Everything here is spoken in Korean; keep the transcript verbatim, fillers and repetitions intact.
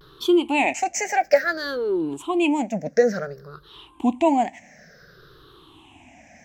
신입을 수치스럽게 하는 선임은 좀 못된 사람인 거야. 보통은